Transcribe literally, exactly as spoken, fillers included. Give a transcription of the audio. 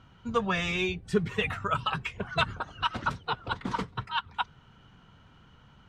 the way to Big Rock.